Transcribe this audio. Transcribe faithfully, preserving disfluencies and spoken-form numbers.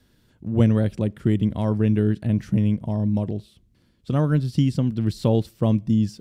when we're actually like creating our renders and training our models. So now we're going to see some of the results from these